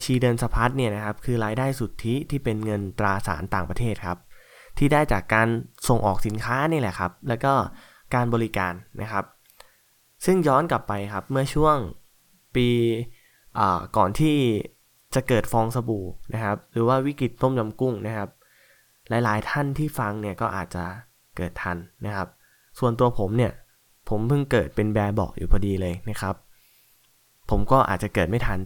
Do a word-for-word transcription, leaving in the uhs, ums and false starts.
ชีเดินสะพัดเนี่ยนะครับคือรายได้สุทธิที่เป็นเงินตราสารต่างประเทศครับที่ได้จากการส่งออกสินค้านี่แหละครับแล้วก็การบริการนะครับซึ่งย้อนกลับไปครับเมื่อช่วงปีก่อนที่จะเกิดฟองสบู่นะครับหรือว่าวิกฤตต้มยำกุ้งนะครับหลายๆท่านที่ฟังเนี่ยก็อาจจะเกิดทันนะครับส่วนตัวผมเนี่ยผมเพิ่งเกิดเป็นแบร์เบาะอยู่พอดีเลยนะครับผมก็อาจจะเกิดไม่ทัน